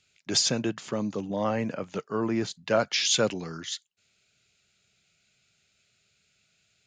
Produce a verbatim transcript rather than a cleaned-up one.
descended from the line of the earliest Dutch settlers.